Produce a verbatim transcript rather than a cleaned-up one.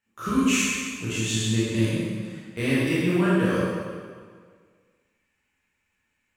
Cooch, which is his nickname, and Innuendo.